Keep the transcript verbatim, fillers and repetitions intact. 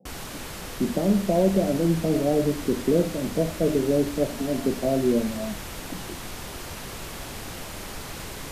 Die Bank baute ein umfangreiches Geschäft an Tochtergesellschaften und Beteiligungen auf.